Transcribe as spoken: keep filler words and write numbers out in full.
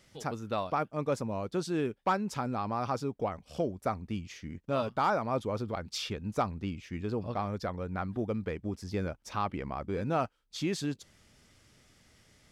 我不知道、欸、那个什么就是班禅喇嘛他是管后藏地区，那达赖喇嘛主要是管前藏地区，就是我们刚刚讲的南部跟北部之间的差别嘛，对不对？那其实